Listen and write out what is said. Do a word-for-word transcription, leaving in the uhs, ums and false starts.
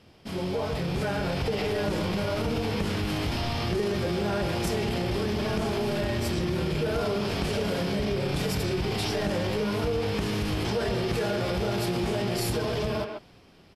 We're walking around like they don't know, living life, taking with nowhere to go. You're an alien just to reach that goal. When you're gonna run to when you slow up.